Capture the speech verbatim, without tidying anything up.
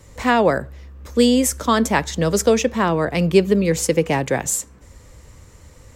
Power. Please contact Nova Scotia Power and give them your civic address.